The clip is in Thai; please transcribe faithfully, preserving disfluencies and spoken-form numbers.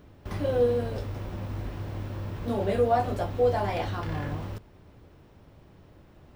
คือหนูไม่รู้ว่าหนูจะพูดอะไรอะค่ะหมอ